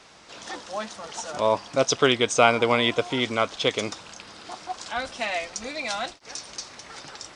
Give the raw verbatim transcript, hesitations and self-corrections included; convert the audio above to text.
Good boy, Fonso. Well, that's a pretty good sign that they want to eat the feed and not the chicken. Okay, moving on.